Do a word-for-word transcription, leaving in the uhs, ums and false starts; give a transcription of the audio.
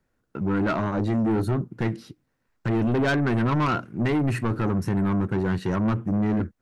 Böyle acil diyorsun. Pek hayırlı gelmedin ama neymiş bakalım senin anlatacağın şey. Anlat dinleyelim.